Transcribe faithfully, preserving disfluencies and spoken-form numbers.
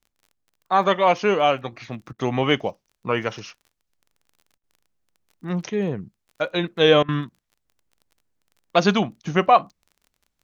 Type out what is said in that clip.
Ah, d'accord, ah, c'est- ah, donc ils sont plutôt mauvais, quoi, dans l'exercice. Ok. Euh, Et, et, euh, ah, c'est tout. Tu fais pas.